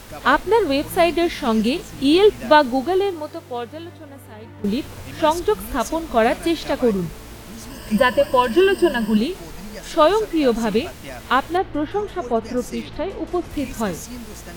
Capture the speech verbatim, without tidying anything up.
আপনার ওয়েবসাইটের সঙ্গে ইয়েল্প বা গুগলের মতো পর্যালোচনা সাইটগুলির সংযোগ স্থাপন করার চেষ্টা করুন, যাতে পর্যালোচনাগুলি স্বয়ংক্রিয়ভাবে আপনার প্রশংসাপত্র পৃষ্ঠায় উপস্থিত হয়।